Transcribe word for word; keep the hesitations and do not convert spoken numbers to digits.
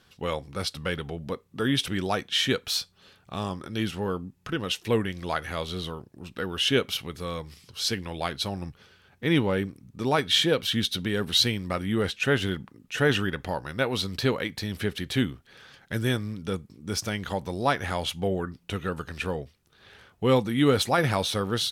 Well, that's debatable, but there used to be light ships. Um, and these were pretty much floating lighthouses, or they were ships with uh, signal lights on them. Anyway, the light ships used to be overseen by the U S Treasury, Treasury Department. That was until eighteen fifty-two. And then the this thing called the Lighthouse Board took over control. Well, the U S Lighthouse Service